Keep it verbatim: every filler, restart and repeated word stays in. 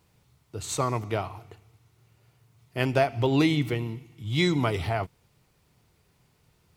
the Son of God, and that believing you may have